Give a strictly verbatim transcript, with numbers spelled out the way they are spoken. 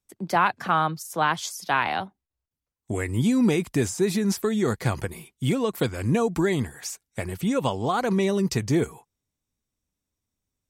dot com slash style. When you make decisions for your company, you look for the no-brainers. And if you have a lot of mailing to do,